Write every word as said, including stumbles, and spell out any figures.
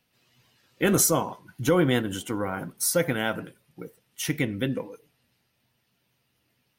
In the song, Joey manages to rhyme "Second Avenue" with "chicken vindaloo".